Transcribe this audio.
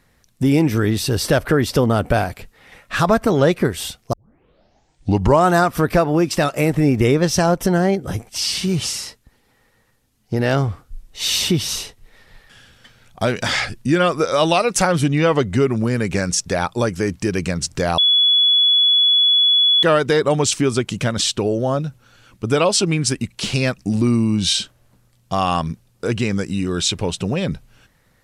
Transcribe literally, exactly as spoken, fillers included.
the injuries. Uh, Steph Curry's still not back. How about the Lakers? LeBron out for a couple weeks now. Anthony Davis out tonight. Like, jeez. You know, sheesh. I, you know, a lot of times when you have a good win against Dallas, like they did against Dallas, all right, that almost feels like you kind of stole one. But that also means that you can't lose um, a game that you are supposed to win.